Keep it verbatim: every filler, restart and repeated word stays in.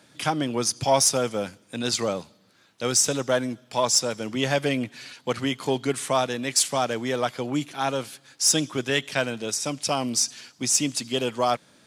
coming was Passover in Israel. They were celebrating Passover. And we're having what we call Good Friday next Friday. We are like a week out of sync with their calendar. Sometimes we seem to get it right.